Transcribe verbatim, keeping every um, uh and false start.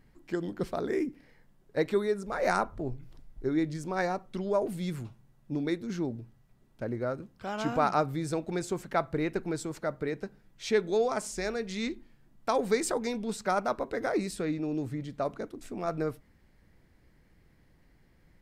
que eu nunca falei, é que eu ia desmaiar, pô. Eu ia desmaiar true ao vivo, no meio do jogo, tá ligado? Caralho. Tipo, a, a visão começou a ficar preta, começou a ficar preta. Chegou a cena de, talvez se alguém buscar, dá pra pegar isso aí no, no vídeo e tal, porque é tudo filmado, né?